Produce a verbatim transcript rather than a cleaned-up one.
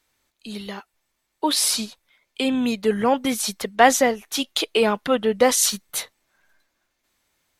Il a aussi émis de l'andésite basaltique et un peu de dacite.